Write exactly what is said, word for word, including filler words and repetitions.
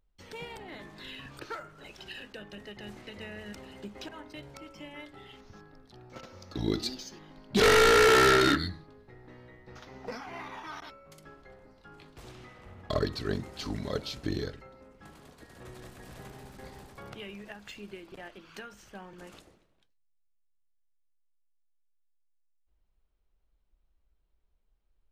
ten. Perfect. Da, da, da, da, da, da. It counted to ten. Good. Ten. I drank too much beer. Yeah, you actually did. Yeah, it does sound like.